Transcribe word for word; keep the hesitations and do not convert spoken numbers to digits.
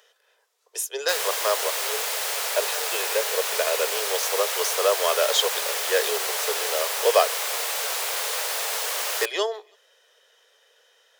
بسم الله الرحمن الرحيم. الحمد لله رب العالمين، والصلاة والسلام على أشرف الأنبياء والمرسلين، وبعد. اليوم